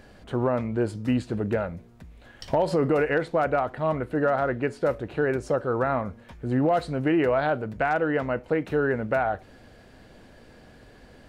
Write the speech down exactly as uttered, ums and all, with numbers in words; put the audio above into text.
to run this beast of a gun. Also, go to airsplat dot com to figure out how to get stuff to carry this sucker around. Because if you're watching the video, I had the battery on my plate carrier in the back.